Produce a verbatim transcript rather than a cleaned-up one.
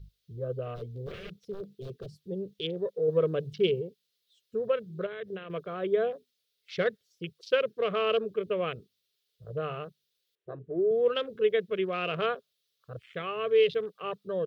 यदा यूनिट्सिन् एकस्मिन् एव ओवर् मध्ये स्टुवर्ट् ब्राड् नामकाय षट् सिक्सर् प्रहारं कृतवान् तदा सम्पूर्णं क्रिकेट् परिवारः हर्षावेशम् आप्नोत्।